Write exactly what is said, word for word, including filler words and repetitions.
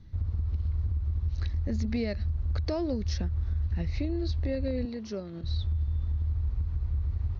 сбер кто лучше афина сбера или джонас